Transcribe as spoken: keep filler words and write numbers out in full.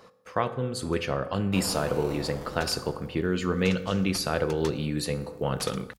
Problems which are undecidable using classical computers remain undecidable using quantum